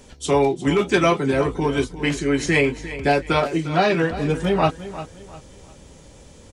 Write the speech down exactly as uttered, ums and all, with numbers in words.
So we looked it up, and the article is just basically saying that the igniter in the flame rocket